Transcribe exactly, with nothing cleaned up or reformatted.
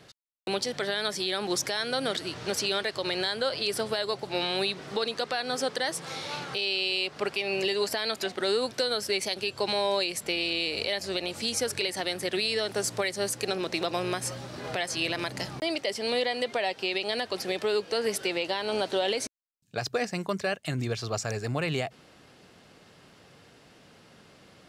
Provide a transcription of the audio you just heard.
Muchas personas nos siguieron buscando, nos, nos siguieron recomendando y eso fue algo como muy bonito para nosotras eh, porque les gustaban nuestros productos, nos decían que cómo este, eran sus beneficios, que les habían servido, entonces por eso es que nos motivamos más para seguir la marca. Una invitación muy grande para que vengan a consumir productos este, veganos, naturales. Las puedes encontrar en diversos bazares de Morelia.